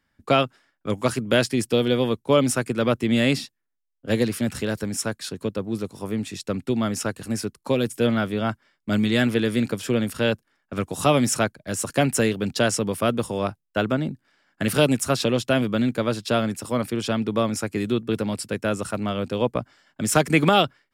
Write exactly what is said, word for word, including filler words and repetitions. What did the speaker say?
מוכר, אבל כל כך התביישתי להסתובב לעבור, וכל המשחק התלבטתי מי האיש. רגע לפני תחילת המשחק, שריקות הבוז לכוכבים שהשתמטו מהמשחק, הכניסו את כל האצטדיון לאווירה, מלמיליאן ולוין כבשו לנבחרת, אבל כוכב המשחק היה שחקן צעיר בן תשע עשרה בהופעת בכורה, טל בנין. הנבחרת ניצחה שלוש שתיים ובנין כבש את שער הניצחון, אפילו שהיה מדובר במשחק ידידות, ברית המועצות הייתה אז אחת מאריות אירופה. המשחק נגמר,